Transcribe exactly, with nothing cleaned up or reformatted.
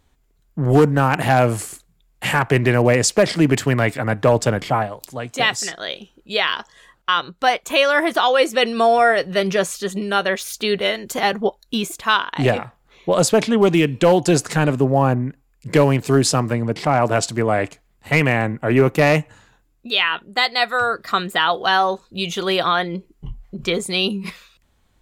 would not have happened in a way, especially between like an adult and a child like Definitely. This. Yeah. Um, but Taylor has always been more than just another student at East High. Yeah. Well, especially where the adult is kind of the one going through something, the child has to be like, hey, man, are you okay? Yeah, that never comes out well, usually on Disney.